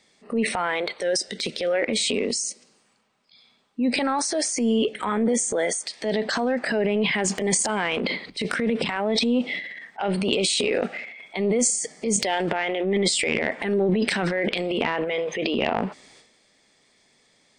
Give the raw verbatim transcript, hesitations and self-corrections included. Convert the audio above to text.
we find those particular issues. You can also see on this list that a color coding has been assigned to criticality of the issue, and this is done by an administrator and will be covered in the admin video.